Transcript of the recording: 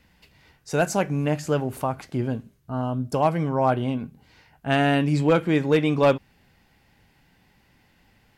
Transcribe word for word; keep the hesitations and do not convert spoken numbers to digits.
So that's like next level fucks given, um, diving right in. And he's worked with leading global